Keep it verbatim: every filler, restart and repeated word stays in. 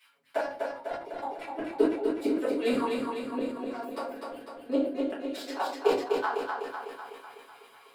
চিত্রগুলি